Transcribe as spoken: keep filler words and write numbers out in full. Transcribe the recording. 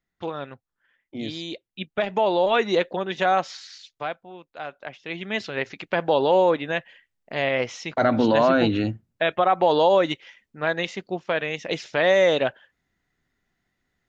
plano. Isso. E hiperboloide é quando já vai para as três dimensões. Aí fica hiperboloide, né? É, circun... Paraboloide. É paraboloide, não é nem circunferência, é esfera.